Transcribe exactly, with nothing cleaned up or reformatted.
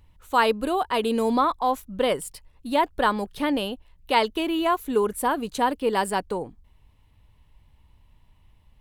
Fibroadenoma of breast यात प्रामुख्याने calcarea फ्लोरचा विचार केला जातो.